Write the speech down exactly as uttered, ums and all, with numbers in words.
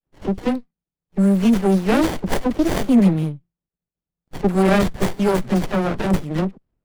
Увидел я с апельсинами. Была пятерка стала один.